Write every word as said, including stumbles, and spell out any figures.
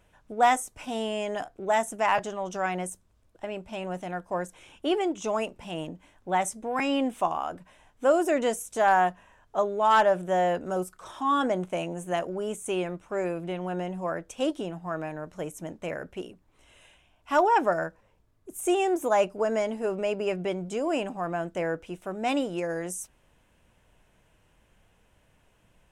less pain, less vaginal dryness, I mean pain with intercourse, even joint pain, less brain fog. Those are just uh, a lot of the most common things that we see improved in women who are taking hormone replacement therapy. However, it seems like women who maybe have been doing hormone therapy for many years